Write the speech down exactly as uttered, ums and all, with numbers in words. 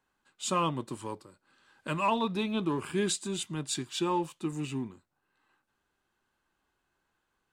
samen te vatten en alle dingen door Christus met zichzelf te verzoenen.